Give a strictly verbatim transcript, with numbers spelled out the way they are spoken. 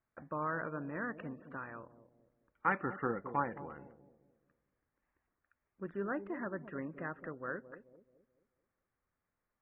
A bar of American style. I prefer a quiet one. Would you like to have a drink after work?